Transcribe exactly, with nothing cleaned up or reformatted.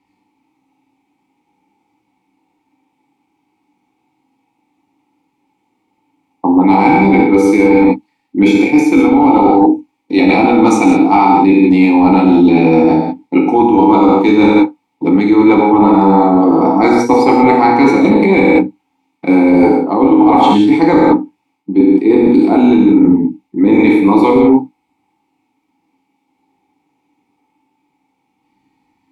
طب ما انا عارف، بس يعني مش تحس اللي هو لو يعني انا المثل الاعلى لابني وانا ال- القدوه بقى وكده، لما يجي يقول لي يا بابا انا عايز استفسر منك عن كذا ايا كان، آه، اقول له ما اعرفش، مش دي حاجه بت- إيه بتقلل مني في نظره.